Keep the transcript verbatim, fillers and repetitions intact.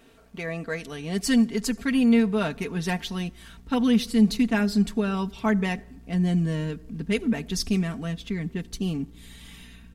Daring Greatly. And it's an, it's a pretty new book. It was actually published in two thousand twelve, hardback, and then the, the paperback just came out last year in fifteen.